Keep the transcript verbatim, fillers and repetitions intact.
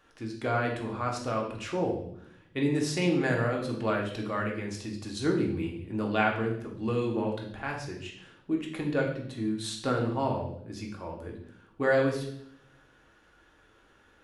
his guide to a hostile patrol, and in the same manner I was obliged to guard against his deserting me in the labyrinth of low vaulted passage which conducted to Stun Hall, as he called it, where I was